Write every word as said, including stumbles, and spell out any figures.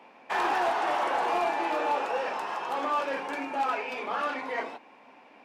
हमारे जिंदा ईमान के